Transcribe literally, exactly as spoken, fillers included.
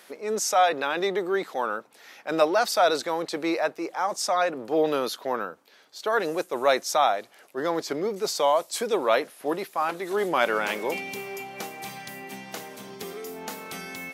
inside ninety degree corner, and the left side is going to be at the outside bullnose corner. Starting with the right side, we're going to move the saw to the right forty-five degree miter angle.